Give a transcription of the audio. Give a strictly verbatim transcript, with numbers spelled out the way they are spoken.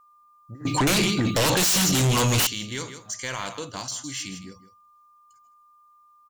Di qui l'ipotesi di un omicidio mascherato da suicidio.